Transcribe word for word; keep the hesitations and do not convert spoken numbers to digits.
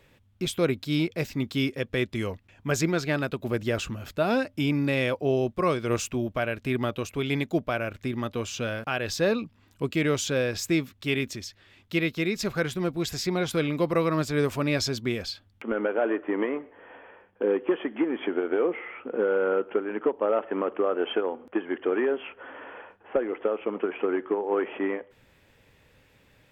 ιστορική εθνική επέτειο. Μαζί μας για να το κουβεντιάσουμε αυτά είναι ο πρόεδρος του παραρτήρματος, του ελληνικού παραρτήρματος αρ ες ελ, ο κύριος Στίβ Κυρίτσης. Κύριε Κυρίτση, ευχαριστούμε που είστε σήμερα στο ελληνικό πρόγραμμα της ραδιοφωνίας ες μπι ες. Με μεγάλη τιμή και συγκίνηση βεβαίως, το ελληνικό παράρτημα του αρ ες ελ της Βικτωρίας θα γιορτάσω με το ιστορικό όχι.